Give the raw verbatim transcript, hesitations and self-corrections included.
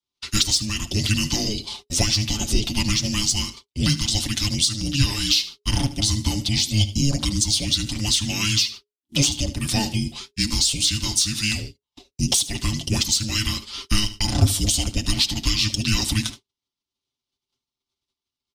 Esta Cimeira Continental vai juntar à volta da mesma mesa líderes africanos e mundiais, representantes de organizações internacionais, do setor privado e da sociedade civil. O que se pretende com esta cimeira é reforçar o papel estratégico de África